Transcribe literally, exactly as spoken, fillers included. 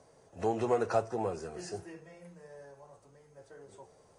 Dondurmanın katkı malzemesi.